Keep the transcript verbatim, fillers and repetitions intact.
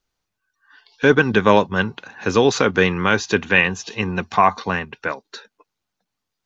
Urban development has also been most advanced in the Parkland belt.